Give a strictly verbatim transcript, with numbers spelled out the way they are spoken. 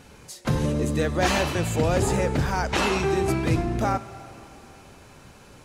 Is there a heaven for us hip hop heathens? Big pop